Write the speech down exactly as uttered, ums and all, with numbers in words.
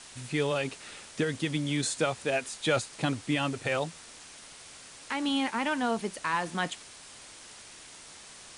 You feel like they're giving you stuff that's just kind of beyond the pale? I mean, I don't know if it's as much